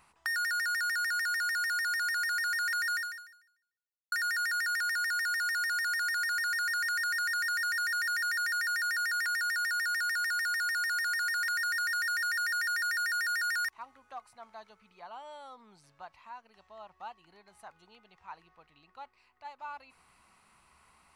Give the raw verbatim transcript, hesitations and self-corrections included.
Hang tu talks nam da jo P D Alams, but hag ri kapor pad igre da sab jungi bani phali ki poti lingkot tai bari